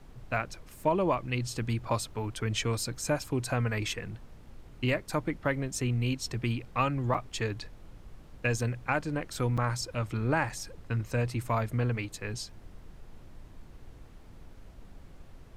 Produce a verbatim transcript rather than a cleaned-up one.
that follow-up needs to be possible to ensure successful termination. The ectopic pregnancy needs to be unruptured. There's an adnexal mass of less than thirty-five millimeters.